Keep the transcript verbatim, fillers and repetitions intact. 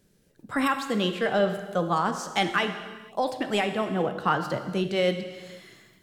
Perhaps the nature of the loss, and I ultimately I don't know what caused it. They did